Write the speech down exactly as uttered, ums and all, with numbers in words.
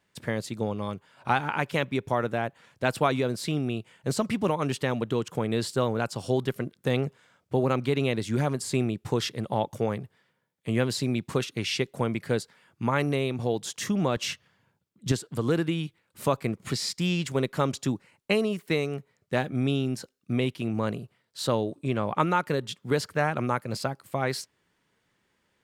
transparency going on. I, I can't be a part of that. That's why you haven't seen me. And some people don't understand what Dogecoin is still, and that's a whole different thing. But what I'm getting at is you haven't seen me push an altcoin, and you haven't seen me push a shitcoin because my name holds too much just validity, fucking prestige when it comes to anything that means making money. So, you know, I'm not going to risk that. I'm not going to sacrifice